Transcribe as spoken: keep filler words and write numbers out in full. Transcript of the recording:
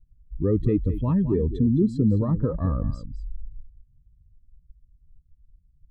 Rotate the flywheel to loosen the rocker arms.